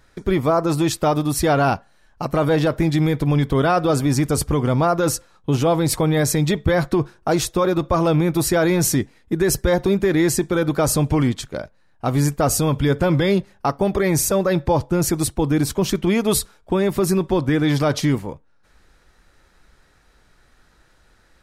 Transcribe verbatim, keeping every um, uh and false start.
privadas do estado do Ceará. Através de atendimento monitorado às visitas programadas, os jovens conhecem de perto a história do parlamento cearense e despertam interesse pela educação política. A visitação amplia também a compreensão da importância dos poderes constituídos, com ênfase no poder legislativo.